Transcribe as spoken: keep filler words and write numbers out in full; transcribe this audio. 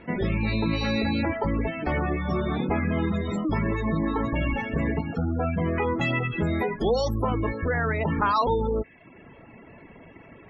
Wolf of the Prairie House.